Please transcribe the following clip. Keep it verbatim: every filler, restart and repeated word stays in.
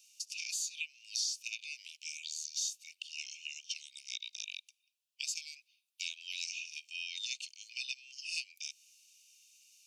تأثیر مستقیمی بر زیست گیاه یا جانوری دارد. مثلا دمای هوا یک عامل مهم در